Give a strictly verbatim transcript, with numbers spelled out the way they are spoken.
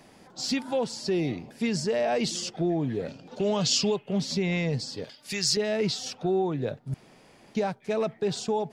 Se você fizer a escolha com a sua consciência, fizer a escolha que aquela pessoa